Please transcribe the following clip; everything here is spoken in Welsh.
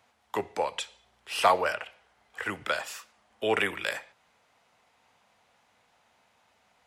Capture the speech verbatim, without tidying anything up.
gwbod, llawer, rhywbeth, o rywle.